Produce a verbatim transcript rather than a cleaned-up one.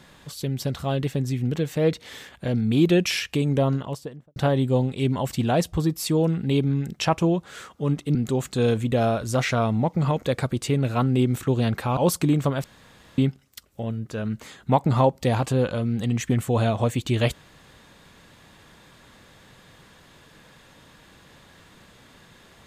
aus dem zentralen defensiven Mittelfeld. Äh, Medic ging dann aus der Innenverteidigung eben auf die Leistposition neben Chatto und in durfte wieder Sascha Mockenhaupt, der Kapitän, ran neben Florian Kahr, ausgeliehen vom F C. Und ähm, Mockenhaupt, der hatte ähm, in den Spielen vorher häufig die rechte